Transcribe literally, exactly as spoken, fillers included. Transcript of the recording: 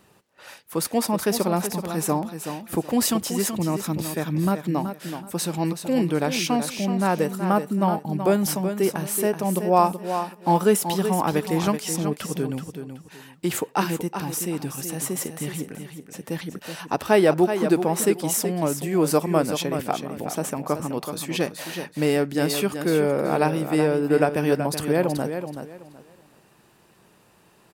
Il faut se concentrer sur l'instant présent, il faut conscientiser ce qu'on est en train de faire maintenant. Il faut se rendre compte de la chance qu'on a d'être maintenant en bonne santé à cet endroit, en respirant avec les gens qui sont autour de nous. Et il faut arrêter de penser et de ressasser, c'est terrible. C'est terrible. Après, il y a beaucoup de pensées qui sont dues aux hormones chez les femmes. Bon, ça, c'est encore un autre sujet. Mais bien sûr qu'à l'arrivée de la période menstruelle, on a